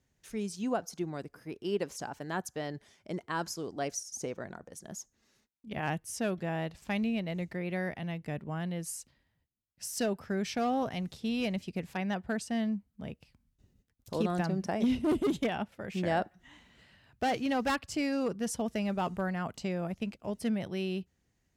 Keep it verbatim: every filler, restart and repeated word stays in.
frees you up to do more of the creative stuff. And that's been an absolute lifesaver in our business. Yeah, it's so good. Finding an integrator and a good one is so crucial and key. And if you could find that person, like hold on to them tight. Yeah, for sure. Yep. But, you know, back to this whole thing about burnout too. I think ultimately